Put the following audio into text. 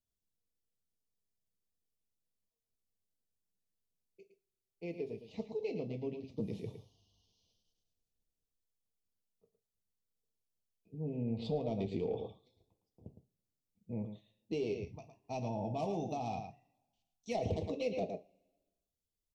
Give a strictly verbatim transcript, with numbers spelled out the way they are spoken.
えっとですね、ひゃくねんの眠りにつくんですよ。うん、そうなんですよ。うん、で、ま、あの、魔王が、いや、ひゃくねんだ、